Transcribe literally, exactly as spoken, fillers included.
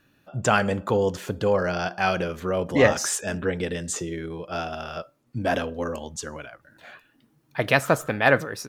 diamond gold fedora out of Roblox yes. and bring it into uh, meta worlds or whatever. I guess that's the metaverse.